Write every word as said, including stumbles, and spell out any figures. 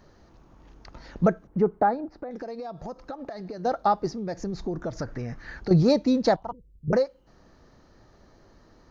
But जो time spend करेंगे आप बहुत कम टाइम के अंदर आप इसमें मैक्सिमम स्कोर कर सकते हैं। तो ये तीन चैप्टर बड़े